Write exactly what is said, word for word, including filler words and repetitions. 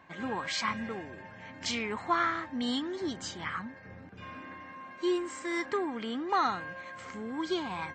落山路，枳花明驿墙。因思杜陵梦，拂雁